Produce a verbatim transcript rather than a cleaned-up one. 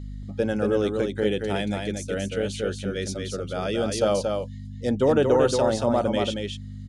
in a really quick period of time that gets their interest or conveys some sort of value. And so in door-to-door selling home automation,